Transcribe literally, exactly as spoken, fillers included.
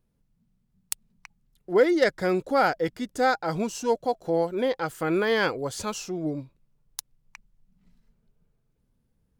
Wei yɛ kanko a ekita ahosuo kɔkɔɔ ne afanan a wɔsa so wɔ mu.